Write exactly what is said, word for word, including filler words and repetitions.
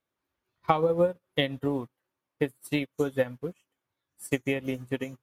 However, en route, his jeep was ambushed, severely injuring him.